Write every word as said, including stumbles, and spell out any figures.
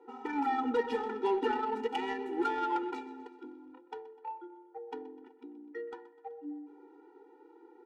Around the jungle, round and round.